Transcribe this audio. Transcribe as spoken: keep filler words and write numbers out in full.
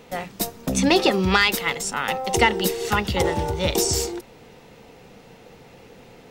There. To make it my kind of song, it's gotta be funkier than this.